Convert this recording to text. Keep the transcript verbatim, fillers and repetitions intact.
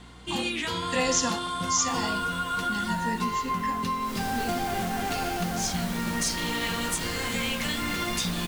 preso sei nella verifica.